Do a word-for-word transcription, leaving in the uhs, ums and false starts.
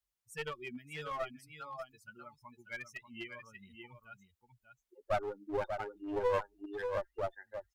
Cero, bienvenido, Cero, bienvenido, te saludan Juan Cucarese y Diego Rodríguez. ¿Cómo estás? ¿Cómo estás? ¿Qué tal? Buen día, buen día, buen día, gracias, gracias.